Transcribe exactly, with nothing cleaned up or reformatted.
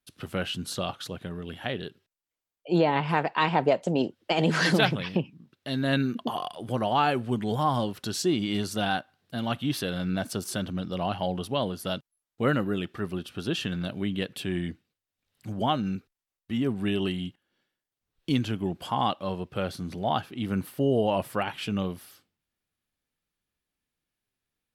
this profession sucks. Like I really hate it. Yeah, I have. I have yet to meet anyone. Exactly. Like and then uh, what I would love to see is that, and like you said, and that's a sentiment that I hold as well, is that we're in a really privileged position in that we get to, one, be a really integral part of a person's life, even for a fraction of